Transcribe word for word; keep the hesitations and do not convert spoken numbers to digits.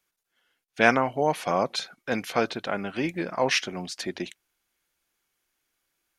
Werner Horvath entfaltet eine rege Ausstellungstätigkeit.